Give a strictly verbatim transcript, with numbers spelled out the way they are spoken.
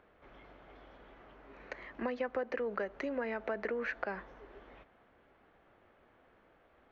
Моя подруга, ты моя подружка.